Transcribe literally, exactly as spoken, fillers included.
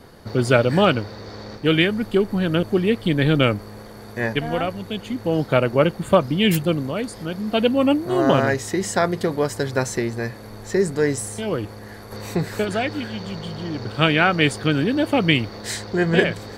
Rapaziada, mano, eu lembro que eu com o Renan colhi aqui, né, Renan? É. Demorava um tantinho bom, cara. Agora com o Fabinho ajudando nós, nós não tá demorando não, ah, mano. Ai, vocês sabem que eu gosto de ajudar vocês, né? Vocês dois. É, ué. Apesar de, de, de, de arranhar a minha escana ali, né, Fabinho? Lembrei, é.